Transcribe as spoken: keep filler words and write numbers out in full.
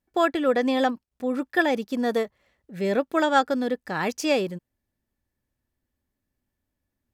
Food കോർട്ടിലുടനീളം പുഴുക്കൾ അരിക്കുന്നത് വെറുപ്പുളവാക്കുന്ന ഒരു കാഴ്ചയായിരുന്നു.